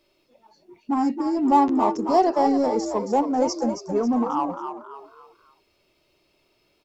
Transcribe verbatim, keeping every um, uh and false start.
Nei in pear moannen altogether wenje is foar guon minsken hiel normaal.